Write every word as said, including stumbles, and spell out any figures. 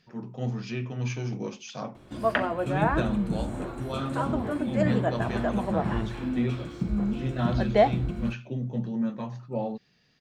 por convergir com os seus gostos, sabe? No 먹어보자. entanto, o handball 나도 그런 게 때리니까 eventualmente 나보다 é uma coisa mais 먹어봐봐. discutível. O ginásio 어때? sim, mas como complemento ao futebol,